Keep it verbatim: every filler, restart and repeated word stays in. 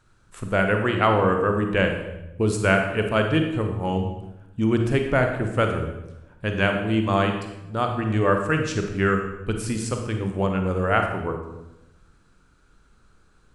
for that every hour of every day, was that if I did come home, you would take back your feather, and that we might not renew our friendship here, but see something of one another afterward.